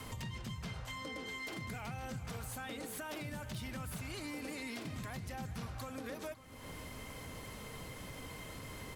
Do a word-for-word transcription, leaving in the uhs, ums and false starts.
गाल तो साई साई राखी रसीली काय जादू कलु रे